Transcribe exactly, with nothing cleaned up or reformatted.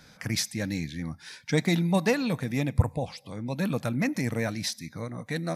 cristianesimo, cioè che il modello che viene proposto è un modello talmente irrealistico, no, che no,